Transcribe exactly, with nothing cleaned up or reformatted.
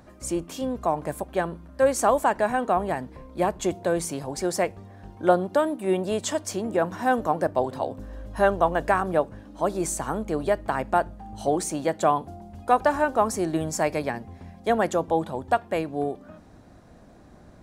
是天降嘅福音，對守法嘅香港人也絕對是好消息。倫敦願意出錢養香港嘅暴徒，香港嘅監獄可以省掉一大筆，好事一樁。覺得香港是亂世嘅人，因為做暴徒得庇護。